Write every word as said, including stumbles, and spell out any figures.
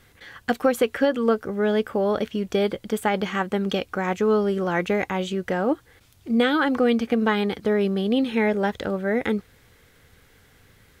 Of course, it could look really cool if you did decide to have them get gradually larger as you go. Now I'm going to combine the remaining hair left over and